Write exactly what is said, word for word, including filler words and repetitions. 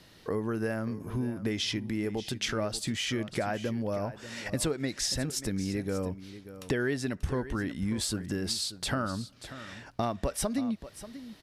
over them, who they should be able to trust, who should guide them well. And so it makes sense to me to go, there is an appropriate use of this term, uh, but something